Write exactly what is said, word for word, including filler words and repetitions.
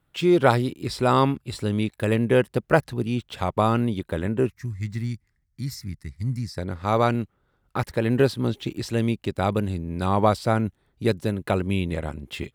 چہِ راہ اِسلام اِسلٲمی کیلنڈر تہٕ پرٛٮ۪تھ ؤرۍ چھاپان یہِ کیلنڈر چھُ ہجری، عیسوی تہٕ ہندی سنہ ہاوان اتھ کیلنڈرس منٛز چھِ اسلٲمی کتابن ہٕنٛدۍ ناو آسان یتھ زَن قلمی نیران چھِ ۔